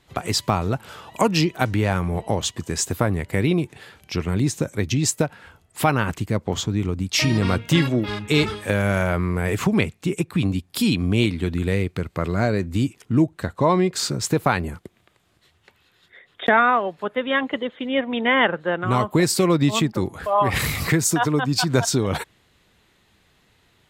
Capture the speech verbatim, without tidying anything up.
e spalla. Oggi abbiamo ospite Stefania Carini, giornalista, regista, fanatica, posso dirlo, di cinema, tivù e, um, e fumetti, e quindi chi meglio di lei per parlare di Lucca Comics? Stefania. Ciao, potevi anche definirmi nerd, no? No, questo lo dici tu, questo te lo dici da sola.